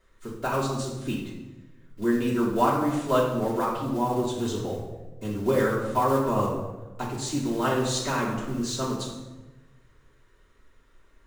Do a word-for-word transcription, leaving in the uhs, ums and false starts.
For thousands of feet, where neither watery flood nor rocky wall was visible, and where, far above, I could see the line of sky between the summits